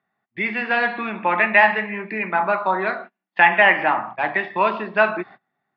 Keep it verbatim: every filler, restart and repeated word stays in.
These are the two important names that you need to remember for your center exam. That is, first is the